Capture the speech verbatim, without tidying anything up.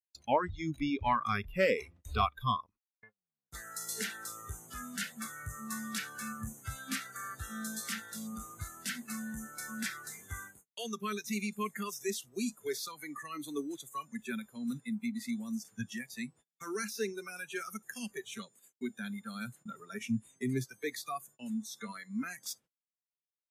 rubrik dot com. On the Pilot T V podcast this week, we're solving crimes on the waterfront with Jenna Coleman in B B C One's The Jetty, harassing the manager of a carpet shop with Danny Dyer, no relation, in Mister Big Stuff on Sky Max,